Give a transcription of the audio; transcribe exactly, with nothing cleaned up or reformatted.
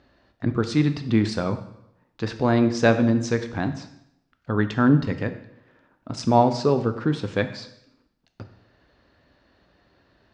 and proceeded to do so, displaying seven and sixpence, a return ticket, a small silver crucifix,